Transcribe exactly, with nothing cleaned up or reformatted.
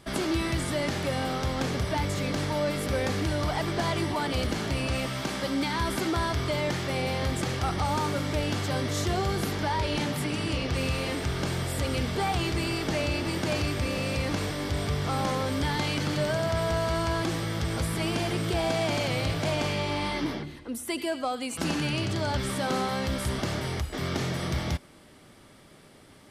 Ten years ago, the Backstreet Boys were who everybody wanted to be. But now some of their fans are all the rage on shows by M T V, singing baby, baby, baby all night long. I'll say it again, I'm sick of all these teenage love songs.